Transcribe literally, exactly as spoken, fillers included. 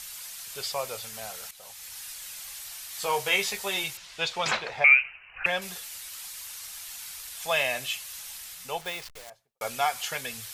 This saw doesn't matter. So, so basically, this one has trimmed flange, no base gasket. But I'm not trimming